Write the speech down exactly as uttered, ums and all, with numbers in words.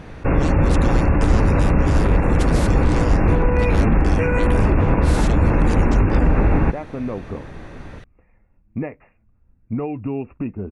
That's a no-go. Next, no dual speakers.